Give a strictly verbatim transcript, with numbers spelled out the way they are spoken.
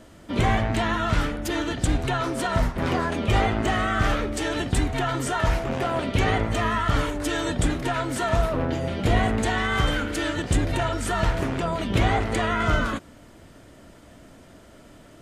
Get down till the two comes up. Gotta get down till the two comes up. We're gonna get down till the two comes up. Get down till the two comes up. We're gonna get down.